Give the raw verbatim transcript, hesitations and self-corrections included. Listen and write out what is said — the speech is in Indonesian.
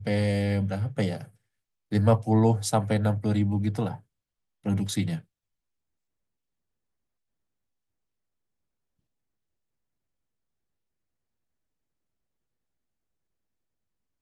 berapa ya? lima puluh sampai enam puluh ribu gitulah produksinya.